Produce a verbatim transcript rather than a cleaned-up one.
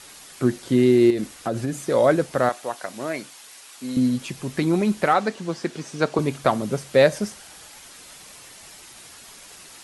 Porque às vezes você olha para a placa-mãe e, tipo, tem uma entrada que você precisa conectar uma das peças.